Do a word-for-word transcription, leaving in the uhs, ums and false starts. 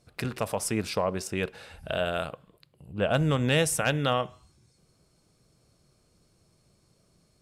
كل تفاصيل شو عم بيصير، آه لأنه الناس عنا